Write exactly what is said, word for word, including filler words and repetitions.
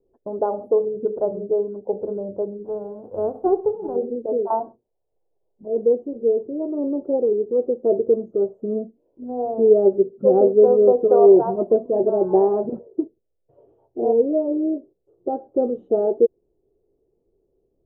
não dá um sorriso pra ninguém, não cumprimenta ninguém. Essa é a tendência, tá? É desse jeito. E eu não, não quero isso. Você sabe que eu não sou assim. É. Que às, às vezes eu sou uma pessoa agradável. É, e aí tá ficando chato.